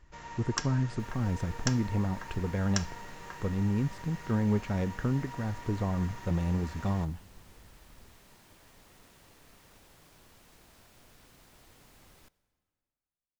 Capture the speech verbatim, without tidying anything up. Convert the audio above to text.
With a cry of surprise, I pointed him out to the baronet, but in the instant during which I had turned to grasp his arm, the man was gone.